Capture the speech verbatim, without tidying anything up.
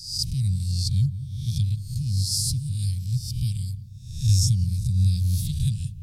spara nu, utan det går så längligt bara samarbete när vi fick henne.